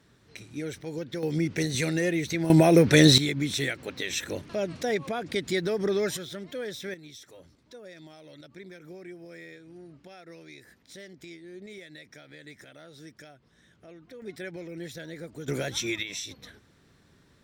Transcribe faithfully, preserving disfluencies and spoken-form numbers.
Još pogotovo mi penzioneri što imamo malo penzije, bit će jako teško. Pa taj paket je dobro došao sam, to je sve nisko. To je malo, na primjer gorivo je u par ovih centi, nije neka velika razlika, ali to bi trebalo nešto nekako drugačije riješiti.